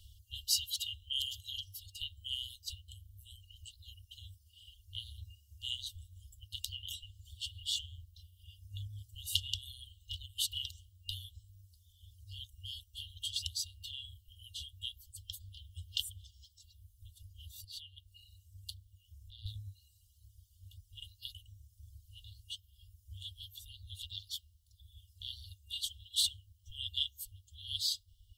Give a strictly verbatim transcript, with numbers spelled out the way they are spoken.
I'm sixteen miles, I'm fifteen miles, I'll be reviewing those later too. Um, as we work with the client, so we work with the, uh, the little stuff, um, like mag pouches, like I said to you, ones you get for three, four dollars worth of, with the rifles on it. Um, and editor radars. We have everything lifted out. Uh, these are also pretty good for the price.